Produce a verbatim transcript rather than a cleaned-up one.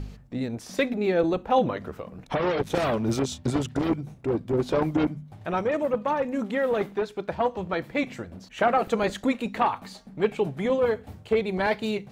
The Insignia lapel microphone. How do I sound? Is this is this good? Do I, do I sound good? And I'm able to buy new gear like this with the help of my patrons. Shout out to my squeaky cocks, Mitchell Bueller, Katie Mackey,